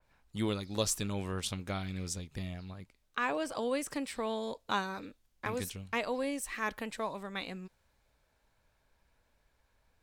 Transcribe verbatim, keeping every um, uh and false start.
you were like lusting over some guy and it was like, damn, like. I was always control. Um, I was. Control. I always had control over my. Em-